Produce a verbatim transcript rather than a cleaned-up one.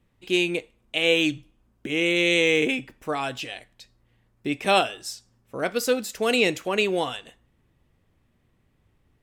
making a big project. Because for episodes twenty and twenty-one,